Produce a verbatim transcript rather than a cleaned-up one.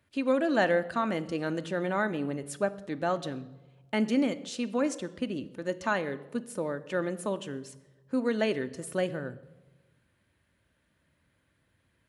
He wrote a letter commenting on the German army when it swept through Belgium, and in it she voiced her pity for the tired, footsore German soldiers who were later to slay her.